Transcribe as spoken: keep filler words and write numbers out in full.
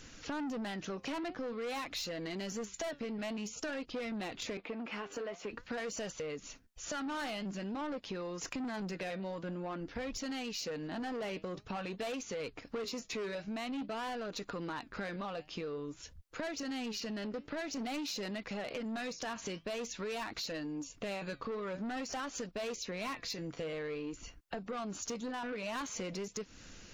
fundamental chemical reaction and as a step in many stoichiometric and catalytic processes. Some ions and molecules can undergo more than one protonation and are labeled polybasic, which is true of many biological macromolecules. Protonation and deprotonation occur in most acid-base reactions. They are the core of most acid-base reaction theories. A Bronsted-Lowry acid is defined